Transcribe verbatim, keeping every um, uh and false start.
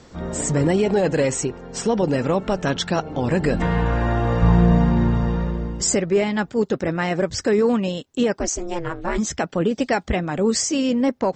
Sve na jednoj adresi slobodna evropa tačka org. Srbija je na putu prema Evropskoj uniji, iako se njena vanjska politika prema Rusiji ne poklanja